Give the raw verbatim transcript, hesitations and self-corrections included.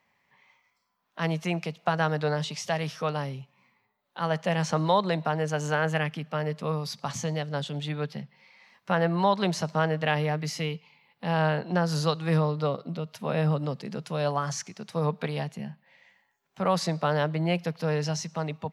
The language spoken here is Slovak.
Ani tým, keď padáme do našich starých cholají. Ale teraz sa modlím, Pane, za zázraky, Pane, Tvojho spasenia v našom živote. Pane, modlím sa, Pane, drahý, aby si uh, nás zodvihol do, do Tvojej hodnoty, do Tvojej lásky, do Tvojho prijatia. Prosím, Pane, aby niekto, kto je zasypaný